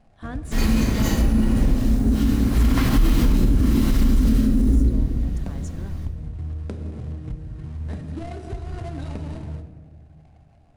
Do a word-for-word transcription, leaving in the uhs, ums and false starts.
Hans and ties her up.